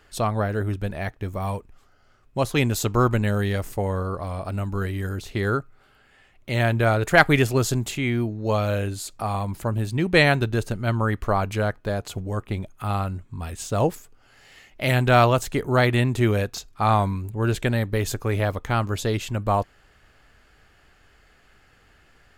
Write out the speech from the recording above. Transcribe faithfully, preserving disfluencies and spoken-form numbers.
songwriter who's been active out mostly in the suburban area for uh, a number of years here. And uh, the track we just listened to was um, from his new band, the Distant Memory Project. That's Working on Myself. And uh, let's get right into it. Um, we're just going to basically have a conversation about